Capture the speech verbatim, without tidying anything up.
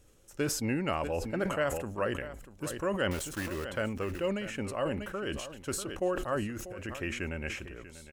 This new novel, and the craft of writing. This program is free to attend, though donations are encouraged to support our youth education initiatives.